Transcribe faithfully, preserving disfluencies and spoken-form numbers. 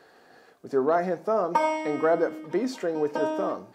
with your right hand thumb and grab that B string with your thumb.